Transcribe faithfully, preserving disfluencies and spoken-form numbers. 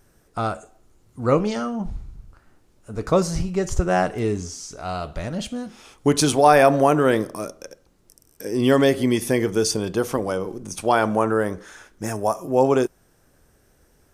Uh, Romeo, the closest he gets to that is uh, banishment. Which is why I'm wondering, uh, and you're making me think of this in a different way, but that's why I'm wondering, man, what, what would it